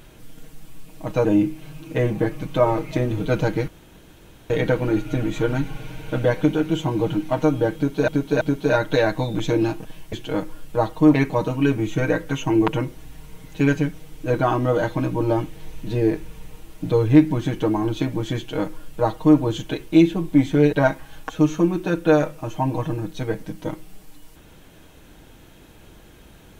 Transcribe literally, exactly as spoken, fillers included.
অর্থাৎ এই এই ব্যক্তিত্ব চেঞ্জ হতে থাকে, এটা কোনো স্থির বিষয় নয়। ব্যক্তিত্ব একটি সংগঠন, অর্থাৎ ব্যক্তিত্ব ব্যক্তিত্ব একটা একক বিষয় না, প্রাক্ষরিক কতগুলি বিষয়ের একটা সংগঠন। ঠিক আছে, যেটা আমরা এখনই বললাম যে দৈহিক বৈশিষ্ট্য, মানসিক বৈশিষ্ট্য, প্রাক্ষরিক বৈশিষ্ট্য, এইসব বিষয়টা সুসম্মিত একটা সংগঠন হচ্ছে ব্যক্তিত্ব।